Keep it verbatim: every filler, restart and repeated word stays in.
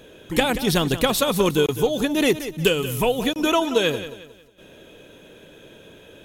Kaartjes aan de kassa voor de volgende rit, de volgende ronde.